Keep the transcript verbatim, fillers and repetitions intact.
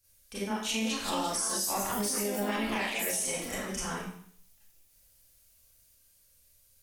did not change costs, so obviously the manufacturers did every time.